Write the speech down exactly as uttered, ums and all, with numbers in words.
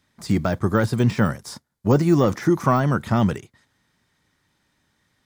To you by Progressive Insurance. Whether you love true crime or comedy,